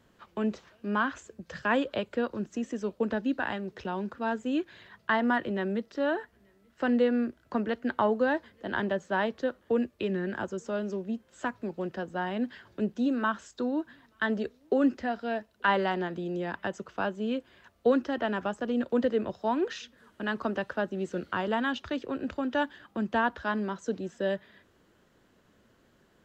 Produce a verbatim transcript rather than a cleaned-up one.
und machst Dreiecke und ziehst sie so runter wie bei einem Clown quasi. Einmal in der Mitte von dem kompletten Auge, dann an der Seite und innen. Also es sollen so wie Zacken runter sein. Und die machst du an die untere Eyelinerlinie. Also quasi unter deiner Wasserlinie, unter dem Orange. Und dann kommt da quasi wie so ein Eyelinerstrich unten drunter. Und da dran machst du diese